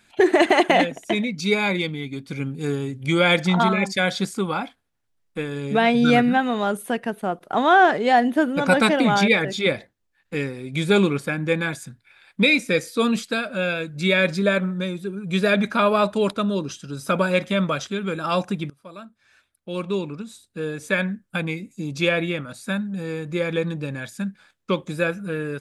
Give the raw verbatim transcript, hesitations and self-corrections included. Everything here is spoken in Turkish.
Ee, seni ciğer yemeye götürürüm. Ee, Güvercinciler Aa, Çarşısı var. Ee, ben Adana'da. yemem ama sakatat. Ama yani tadına Sakatat bakarım değil, ciğer artık. ciğer. Ee, güzel olur, sen denersin. Neyse, sonuçta e, ciğerciler mevzu, güzel bir kahvaltı ortamı oluştururuz. Sabah erken başlıyor, böyle altı gibi falan orada oluruz. Ee, sen hani e, ciğer yemezsen e, diğerlerini denersin. Çok güzel